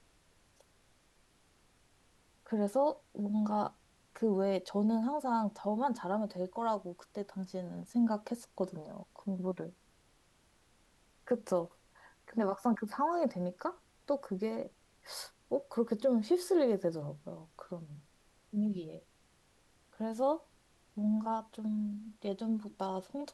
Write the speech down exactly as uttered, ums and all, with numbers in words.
그래서 뭔가 그 외에 저는 항상 저만 잘하면 될 거라고 그때 당시에는 생각했었거든요. 공부를. 그쵸? 근데 막상 그 상황이 되니까 또 그게 어, 그렇게 좀 휩쓸리게 되더라고요. 그런 분위기에. 그래서 뭔가 좀 예전보다 성적